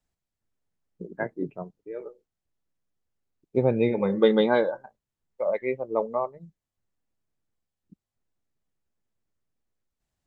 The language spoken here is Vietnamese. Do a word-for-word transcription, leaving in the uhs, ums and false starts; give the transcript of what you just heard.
Những khác thịt lòng thiếu nữa. Cái phần như của mình mình mình hay gọi là cái phần lòng non ấy.